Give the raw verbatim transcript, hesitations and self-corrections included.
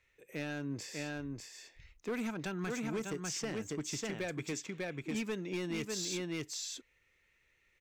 And and they really haven't done much with it since, which is too bad because too bad because even in its in its